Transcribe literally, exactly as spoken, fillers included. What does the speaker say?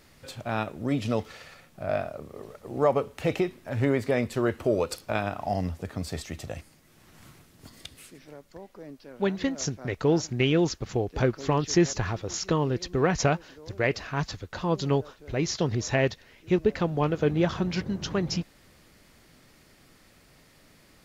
Uh, regional uh, Robert Pickett, who is going to report uh, on the consistory today. When Vincent Nichols kneels before Pope Francis to have a scarlet biretta, the red hat of a cardinal, placed on his head, he'll become one of only one hundred twenty